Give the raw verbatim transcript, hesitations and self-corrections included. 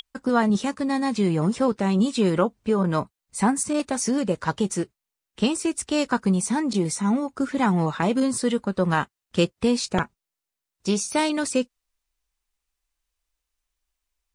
択はにひゃくななじゅうよんひょう対にじゅうろくひょうの賛成多数で可決。建設計画にさんじゅうさんおくフランを配分することが決定した。実際の設計